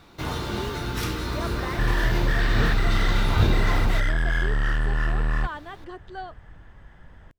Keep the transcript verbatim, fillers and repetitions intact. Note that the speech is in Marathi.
कानात घातलं.